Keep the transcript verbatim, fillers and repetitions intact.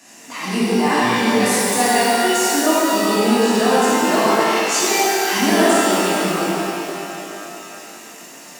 달기보다 숫자가 클수록 길이는 길어지며 실은 가늘어지게 됩니다.